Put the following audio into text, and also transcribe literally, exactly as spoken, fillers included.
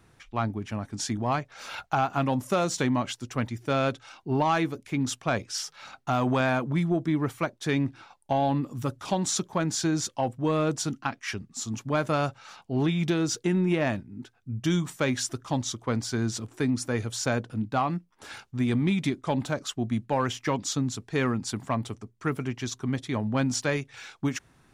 language, and I can see why. Uh, and on Thursday, March the twenty-third, live at King's Place, uh, where we will be reflecting on the consequences of words and actions and whether leaders in the end do face the consequences of things they have said and done. The immediate context will be Boris Johnson's appearance in front of the Privileges Committee on Wednesday, which